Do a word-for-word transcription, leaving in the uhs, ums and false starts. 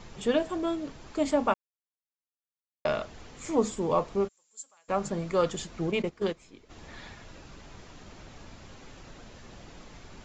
我觉得他们更像把呃附属，而不是不是把它当成一个就是独立的个体。